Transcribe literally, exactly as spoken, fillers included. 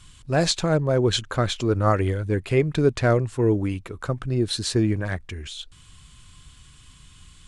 Last time I was at Castellinaria, there came to the town for a week a company of Sicilian actors.